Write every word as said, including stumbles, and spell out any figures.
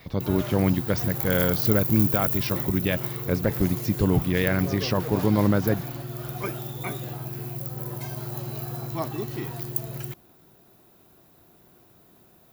Hogyha mondjuk vesznek szövetmintát, és akkor ugye ez beküldik citológiai elemzésre, akkor gondolom ez egy...